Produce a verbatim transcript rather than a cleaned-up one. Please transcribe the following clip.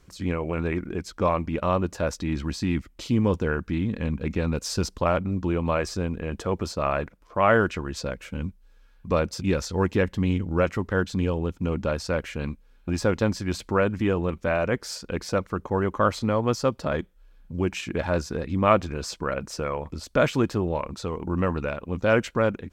you know, when they, it's gone beyond the testes, receive chemotherapy. And again, that's cisplatin, bleomycin, and etoposide prior to resection. But yes, orchiectomy, retroperitoneal lymph node dissection. These have a tendency to spread via lymphatics, except for choriocarcinoma subtype, which has a hemogenous spread, so especially to the lung. So remember that. Lymphatic spread